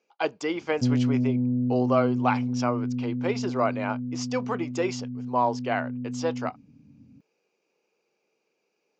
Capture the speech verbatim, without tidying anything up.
a defense which we think, although lacking some of its key pieces right now, is still pretty decent with Myles Garrett, et cetera.